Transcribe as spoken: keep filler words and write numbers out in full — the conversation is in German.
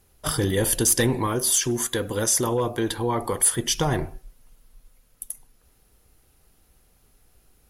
Das Backrelief des Denkmals schuf der Breslauer Bildhauer Gottfried Stein.